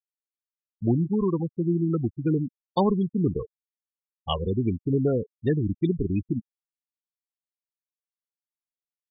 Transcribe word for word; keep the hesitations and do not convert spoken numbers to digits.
മുൻകൂർ ഉടമസ്ഥതയിലുള്ള ബുക്കുകളും അവർ വിൽക്കുന്നുണ്ടോ? അവരത് വിൽക്കുമെന്ന് ഞാൻ ഒരിക്കലും പ്രതീക്ഷിച്ചില്ല.